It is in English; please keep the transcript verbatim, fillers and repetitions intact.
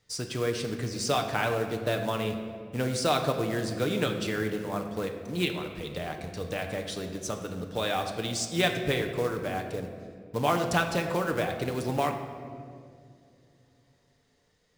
situation because you saw Kyler get that money. You know, you saw a couple years ago, you know Jerry didn't want to play, he didn't want to pay Dak until Dak actually did something in the playoffs, but you, you have to pay your quarterback, and Lamar's a top ten quarterback, and it was Lamar